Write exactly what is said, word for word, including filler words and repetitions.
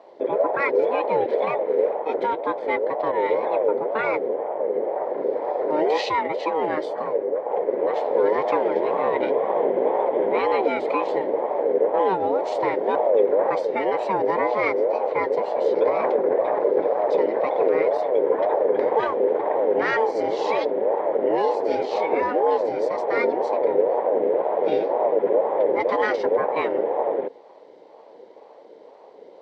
Покупает исследователям, и тот, тот веб, который они покупают, он дешевле, чем у нас там. Ну что, о чем можно говорить? Я надеюсь, конечно, много лучше ставит, но постепенно все удорожает, эта инфляция все съедает, цены поднимаются. Ну, нам здесь жить, мы здесь живем, мы здесь останемся, как бы. И это наша проблема.